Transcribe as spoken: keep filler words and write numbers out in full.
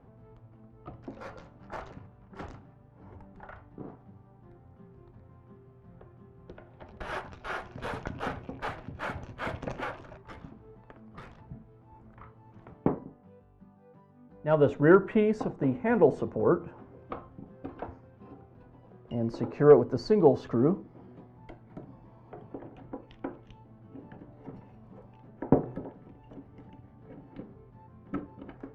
Now this rear piece of the handle support, and secure it with the single screw.